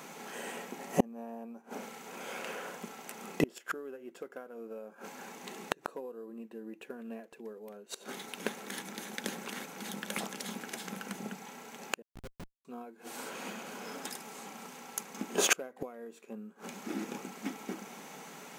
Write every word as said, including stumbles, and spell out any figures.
And then the screw that you took out of the decoder, we need to return that to where it was. Okay. Snug. The track wires can